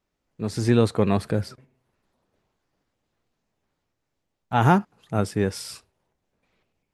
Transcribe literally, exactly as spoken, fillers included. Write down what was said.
No sé si los conozcas. Ajá, así es.